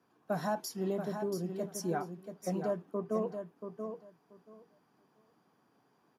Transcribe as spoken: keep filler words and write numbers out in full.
perhaps related to rickettsia, entered Proto